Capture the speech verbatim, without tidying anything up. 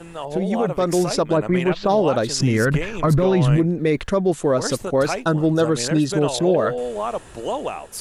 So you would bundle us up like I mean, we were solid, I sneered. Our bellies going, wouldn't make trouble for us, of course, and we'll never I mean, sneeze nor snore. A whole lot of blowouts.